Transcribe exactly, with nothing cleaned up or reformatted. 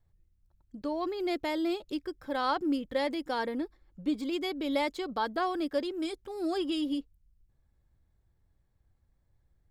दो म्हीने पैह्लें इक खराब मीटरै दे कारण बिजली दे बिल्लै च बाद्धा होने करी में धूं होई गेई ही।